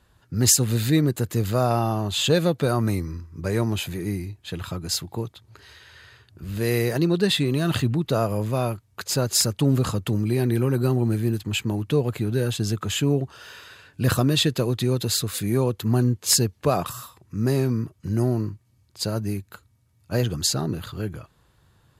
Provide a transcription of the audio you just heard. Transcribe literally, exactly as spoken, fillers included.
מסובבים את התיבה שבע פעמים ביום השביעי של חג הסוכות. ואני מודה שעניין חיבוט הערבה קצת סתום וחתום לי, אני לא לגמרי מבין את משמעותו, רק יודע שזה קשור לחמשת האותיות הסופיות, מנצפח, מם, נון, צדיק, אה, יש גם סמך, רגע.